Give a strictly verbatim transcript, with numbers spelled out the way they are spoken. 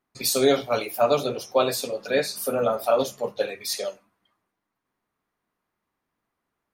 Episodios realizados, de los cuales solo tres fueron lanzados por televisión.